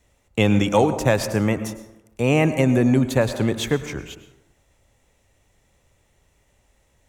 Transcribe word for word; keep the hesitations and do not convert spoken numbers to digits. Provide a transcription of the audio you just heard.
in the Old Testament and in the New Testament scriptures.